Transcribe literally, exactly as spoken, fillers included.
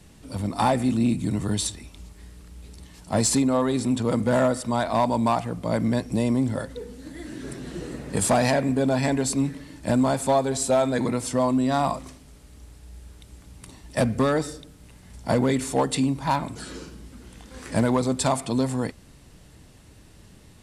of an Ivy League university. I see no reason to embarrass my alma mater by naming her. If I hadn't been a Henderson and my father's son, they would have thrown me out. At birth, I weighed fourteen pounds, and it was a tough delivery.